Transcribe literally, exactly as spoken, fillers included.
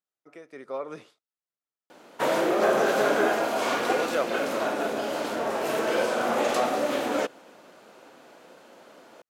Che ti ricordi? Dove siamo?